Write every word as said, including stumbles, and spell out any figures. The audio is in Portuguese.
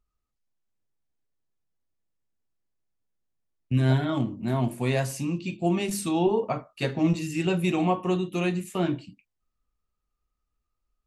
Não, não, foi assim que começou, a, que a Condzilla virou uma produtora de funk.